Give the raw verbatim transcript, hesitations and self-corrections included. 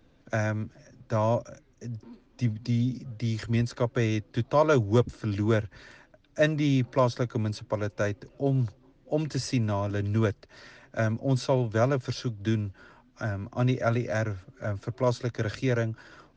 ehm um, daar die die die gemeenskappe het totale hoop verloor in die plaaslike munisipaliteit om om te sien na hulle nood. Um, ons sal wel 'n versoek doen um, aan die L E R um, vir plaaslike regering